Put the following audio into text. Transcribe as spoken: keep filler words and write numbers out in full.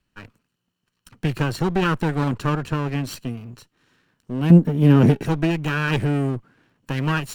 because he'll be out there going toe-to-toe against Skeens. You know, he'll be a guy who they might